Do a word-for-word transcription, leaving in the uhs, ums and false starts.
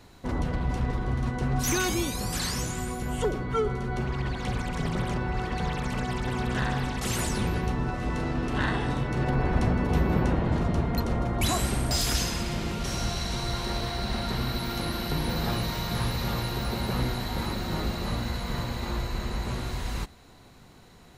Goody!